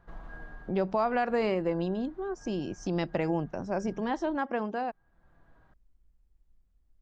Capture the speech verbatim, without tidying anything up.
Yo puedo hablar de, de mí misma si, si me preguntas. O sea, si tú me haces una pregunta,